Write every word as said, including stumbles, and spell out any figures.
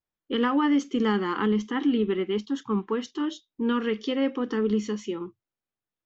El agua destilada al estar libre de estos compuestos no requiere potabilización.